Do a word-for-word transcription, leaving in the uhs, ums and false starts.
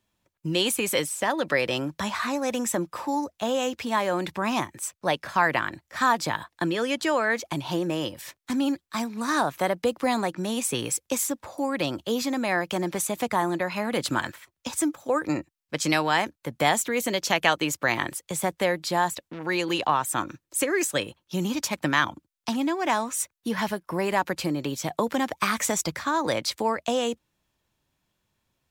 Macy's is celebrating by highlighting some cool A A P I-owned brands like Cardon, Kaja, Amelia George, and Hey Mave. I mean, I love that a big brand like Macy's is supporting Asian American and Pacific Islander Heritage Month. It's important. But you know what? The best reason to check out these brands is that they're just really awesome. Seriously, you need to check them out. And you know what else? You have a great opportunity to open up access to college for A A P I.